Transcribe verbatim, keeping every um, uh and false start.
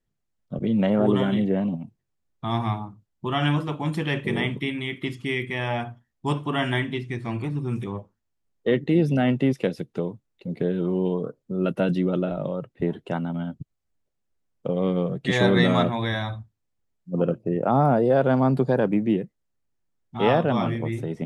अभी नए वाले पुराने। गाने जो है ना। हाँ हाँ, पुराने मतलब कौन से टाइप के, वो नाइनटीन एटीज के क्या? बहुत पुराने नाइनटीज के सॉन्ग कैसे सुनते हो? एटीज नाइन्टीज कह सकते हो, क्योंकि वो लता जी वाला, और फिर क्या नाम है, अ, ए आर किशोर दा, रहमान हो गया। मदर हाँ, ए आर रहमान तो खैर अभी भी है। ए हाँ आर वो तो रहमान अभी भी। बहुत सही